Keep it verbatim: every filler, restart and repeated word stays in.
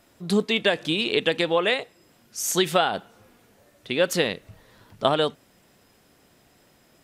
পদ্ধতিটা কি? এটাকে বলে সিফাত। ঠিক আছে, তাহলে